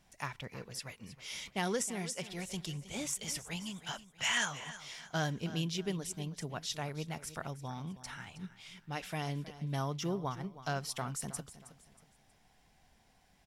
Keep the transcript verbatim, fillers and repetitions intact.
after it was written. Now, listeners, if you're thinking this is ringing a bell, um, it means you've been listening to What Should I Read Next for a long time. My friend Mel Jewel Wan of Strong Sense of